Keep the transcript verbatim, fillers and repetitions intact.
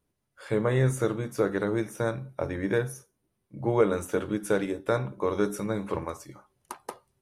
Gmail zerbitzuak erabiltzean, adibidez, Googlen zerbitzarietan gordetzen da informazioa.